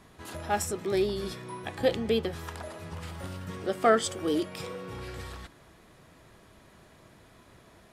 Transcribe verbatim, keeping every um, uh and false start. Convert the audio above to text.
possibly, I couldn't be the, the first week.